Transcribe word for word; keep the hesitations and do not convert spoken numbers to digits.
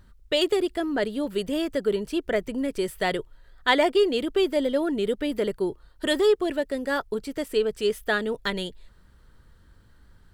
పేదరికం మరియు విధేయత గురించి ప్రతిజ్ఞ చేస్తారు, అలాగే నిరుపేదలలో నిరుపేదలకు హృదయపూర్వకంగా ఉచిత సేవ చేస్తాను అనే